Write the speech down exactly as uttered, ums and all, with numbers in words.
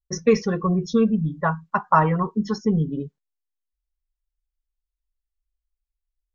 spesso le condizioni di vita appaiono insostenibili.